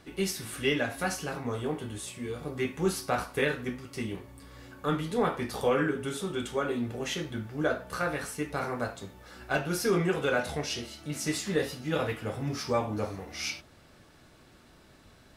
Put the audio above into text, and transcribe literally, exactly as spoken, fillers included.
Essoufflé, la face larmoyante de sueur, dépose par terre des bouteillons. Un bidon à pétrole, deux seaux de toile et une brochette de boules traversées par un bâton. Adossés au mur de la tranchée, ils s'essuient la figure avec leurs mouchoirs ou leurs manches.